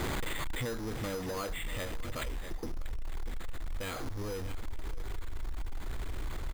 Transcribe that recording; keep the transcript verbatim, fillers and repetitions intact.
paired with my large test device that would